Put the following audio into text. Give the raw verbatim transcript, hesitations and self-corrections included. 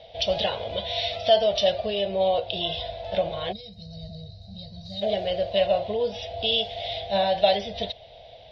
o dramama. Sada očekujemo i romane, Bila jedna zemlja, Meda peva bluz i dvadeset